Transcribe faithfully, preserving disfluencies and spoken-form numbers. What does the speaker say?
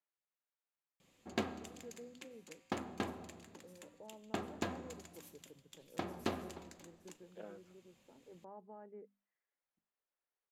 Göbeğindeydi. Ee, o anlamda her yere çok yakındık. Hani özellikle vurduğunu evet. indirirsen. E, Babali